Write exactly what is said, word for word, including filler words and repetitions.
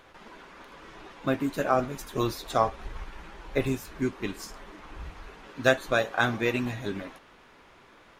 My teacher always throws chalk at his pupils. That's why I'm wearing a helmet.